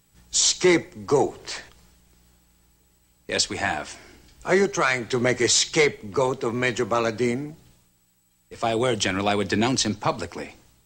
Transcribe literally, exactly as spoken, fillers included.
Scapegoat. Yes, we have. Are you trying to make a scapegoat of Major Baladin? If I were, General, I would denounce him publicly.